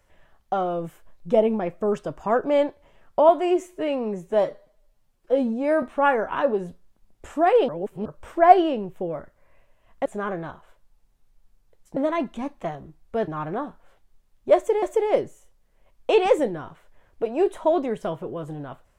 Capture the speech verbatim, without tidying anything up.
of getting my first apartment, all these things that a year prior I was praying for, praying for. It's not enough. And then I get them, but not enough. Yes, it is. It is. It is enough. But you told yourself it wasn't enough.